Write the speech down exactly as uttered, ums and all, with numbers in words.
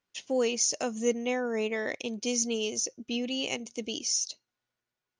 voice of the narrator in Disney's Beauty and the Beast.